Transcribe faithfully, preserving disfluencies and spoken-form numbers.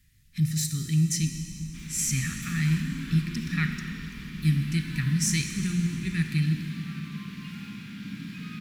Han forstod ingenting. Særeje, ægtepagt. Jamen, den gamle sag kunne da umuligt være gældende.